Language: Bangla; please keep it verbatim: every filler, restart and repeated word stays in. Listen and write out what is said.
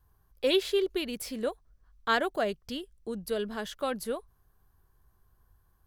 এই শিল্পীরই ছিল আরও কয়েকটি উজ্জ্বল ভাস্কর্য